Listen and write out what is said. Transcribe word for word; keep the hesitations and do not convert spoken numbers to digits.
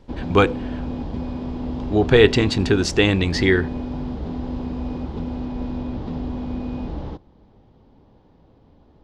But we'll pay attention to the standings here.